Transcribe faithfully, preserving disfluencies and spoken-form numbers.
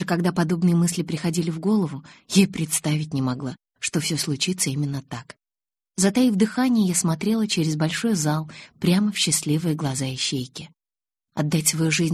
Когда подобные мысли приходили в голову, я и представить не могла, что все случится именно так. Затаив дыхание, я смотрела через большой зал прямо в счастливые глаза Ищейки. Отдать свою жизнь